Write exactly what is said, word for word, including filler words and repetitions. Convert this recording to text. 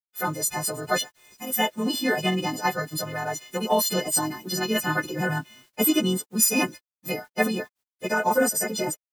from this Passover parsha. It's that when we hear again and again, I've heard from so many rabbis, that we all stood at Sinai, which is an idea that's kind of hard to get your head around. I think it means we stand there every year. That God offered us a second chance